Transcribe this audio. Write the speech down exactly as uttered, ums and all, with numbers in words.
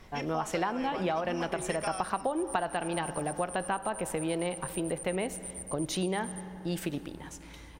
Nueva Zelanda y ahora en una tercera etapa Japón, para terminar con la cuarta etapa que se viene a fin de este mes con China y Filipinas.